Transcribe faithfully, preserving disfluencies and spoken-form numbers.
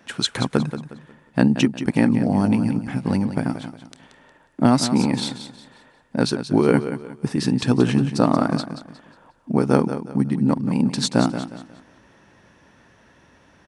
which was covered, and Jip began whining and paddling about, asking us, as it were, with his intelligent eyes, whether we did not mean to start.